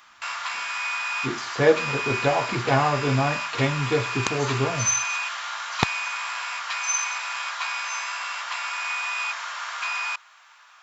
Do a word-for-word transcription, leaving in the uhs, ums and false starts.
It's said that the darkest hour of the night came just before the dawn.